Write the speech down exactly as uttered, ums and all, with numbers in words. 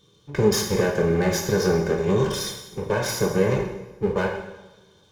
Que inspirat en mestres anteriors, va saber, va